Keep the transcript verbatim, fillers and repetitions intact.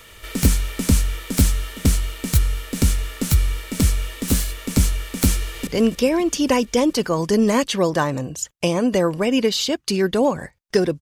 And guaranteed identical to natural diamonds. And they're ready to ship to your door. Go to